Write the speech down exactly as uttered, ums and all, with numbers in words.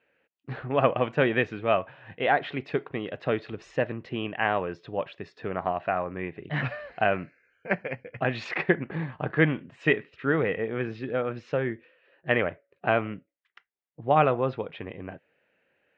Well, I'll tell you this as well. It actually took me a total of seventeen hours to watch this two and a half hour movie. Um, I just couldn't. I couldn't sit through it. It was. It was so. Anyway, um, while I was watching it in that